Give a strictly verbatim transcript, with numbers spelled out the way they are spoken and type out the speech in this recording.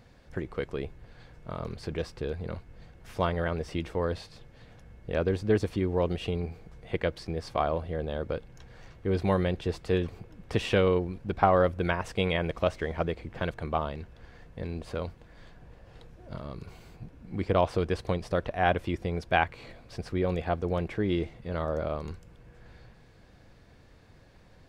pretty quickly. Um, so just to, you know, flying around this huge forest. Yeah, there's there's a few world machine hiccups in this file here and there, but it was more meant just to to show the power of the masking and the clustering, how they could kind of combine. And so um, we could also at this point start to add a few things back, since we only have the one tree in our um,